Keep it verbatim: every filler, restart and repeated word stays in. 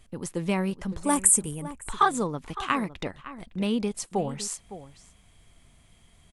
It was the very complexity and puzzle of the character that made its force.